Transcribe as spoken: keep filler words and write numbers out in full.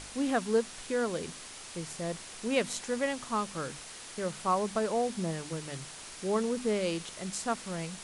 "We have lived purely," they said. "We have striven and conquered." They were followed by old men and women, worn with age and suffering,